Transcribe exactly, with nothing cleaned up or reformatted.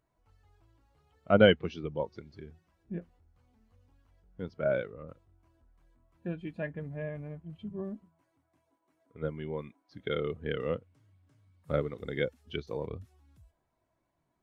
I know he pushes a box into you. Yep. That's about it, right? Yeah, you tank him here and then finish it, right? And then we want to go here, right? Oh, we're not going to get just Oliver.